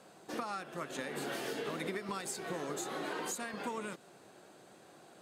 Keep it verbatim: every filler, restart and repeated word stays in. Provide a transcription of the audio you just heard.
Inspired project. I want to give it my support. It's so important.